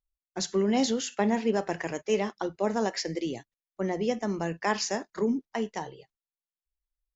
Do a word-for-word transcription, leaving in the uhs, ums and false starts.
Els polonesos van arribar per carretera al port d'Alexandria, on havien d'embarcar-se rumb a Itàlia.